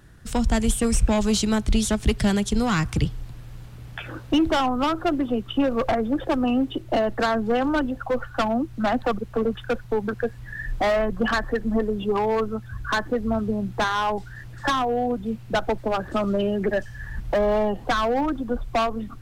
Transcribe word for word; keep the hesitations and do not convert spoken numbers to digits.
Fortalecer os povos de matriz africana aqui no Acre. Então, nosso objetivo é justamente é, trazer uma discussão, né, sobre políticas públicas é, de racismo religioso, racismo ambiental, saúde da população negra, é, saúde dos povos